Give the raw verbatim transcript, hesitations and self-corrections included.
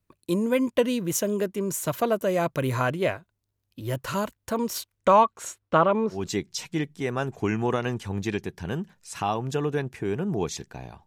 इन्वेन्टरीविसङ्गतिं सफलतया परिहार्य यथार्थं 스톡 स्तरम् 오직 책 읽기에만 골몰하는 경지를 뜻하는 사음절로 된 표현은 무엇일까요?